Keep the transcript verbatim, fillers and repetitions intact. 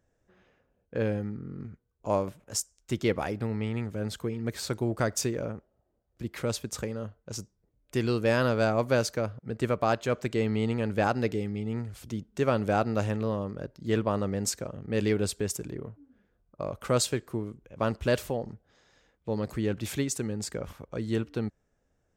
Øhm, og altså, det giver bare ikke nogen mening, hvordan skulle en med så gode karakterer blive CrossFit-træner. Altså, det lød værre end at være opvasker, men det var bare et job, der gav mening, og en verden, der gav mening, fordi det var en verden, der handlede om at hjælpe andre mennesker med at leve deres bedste liv. Og CrossFit kunne, var en platform, hvor man kunne hjælpe de fleste mennesker og hjælpe dem